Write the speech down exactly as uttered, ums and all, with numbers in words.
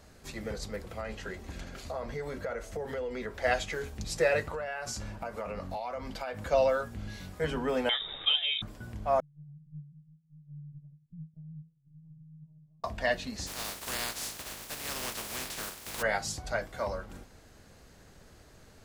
A few minutes to make a pine tree. Um, here we've got a four millimeter pasture static grass. I've got an autumn type color. Here's a really nice uh, patchy grass, and the other one's a winter grass type color.